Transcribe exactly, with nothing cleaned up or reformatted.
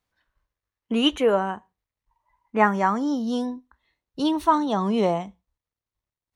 离者，两阳一阴，阴方阳元。